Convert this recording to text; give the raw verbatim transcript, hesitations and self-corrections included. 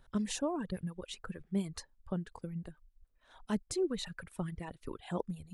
I'm sure I don't know what she could have meant, pondered Clorinda. I do wish I could find out if it would help me any.